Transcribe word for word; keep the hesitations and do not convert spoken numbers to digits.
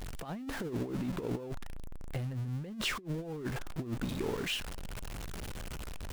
Find her, worthy Bobo, and an immense reward will be yours.